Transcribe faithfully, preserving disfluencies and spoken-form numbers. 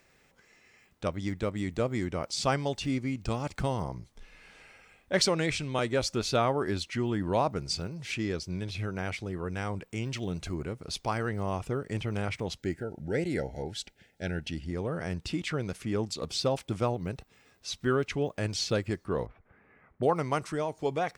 w w w dot simultv dot com. X O Nation, my guest this hour is Julie Robinson. She is an internationally renowned angel intuitive, aspiring author, international speaker, radio host, energy healer, and teacher in the fields of self-development, spiritual, and psychic growth. Born in Montreal, Quebec,